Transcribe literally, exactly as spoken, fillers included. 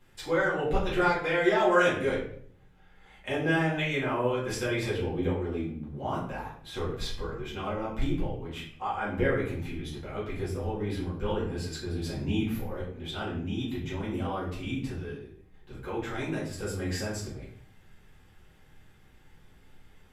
Square, we'll put the track there. Yeah, we're in, good. And then, you know, the study says, well, we don't really want that sort of spur. There's not enough people, which I'm very confused about, because the whole reason we're building this is because there's a need for it. There's not a need to join the L R T to the, to the GO train. That just doesn't make sense to me.